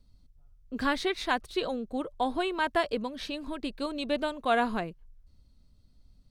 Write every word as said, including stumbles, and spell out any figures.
ঘাসের সাতটি অঙ্কুর অহোই মাতা এবং সিংহটিকেও নিবেদন করা হয়।